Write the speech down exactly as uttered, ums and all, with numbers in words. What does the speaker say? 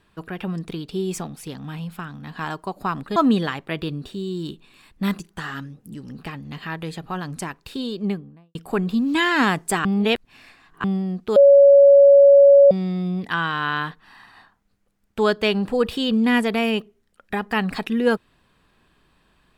ยกรัฐมนตรีที่ส่งเสียงมาให้ฟังนะคะแล้วก็ความเคลื่อนก็มีหลายประเด็นที่น่าติดตามอยู่เหมือนกันนะคะโดยเฉพาะหลังจากที่หนึ่งในคนที่น่าจะเล็บตัวอ่าตัวเต็งผู้ที่น่าจะได้รับการคัดเลือก